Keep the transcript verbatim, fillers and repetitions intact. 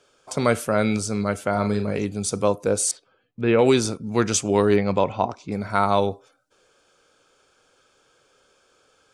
To my friends and my family, my agents about this, they always were just worrying about hockey and how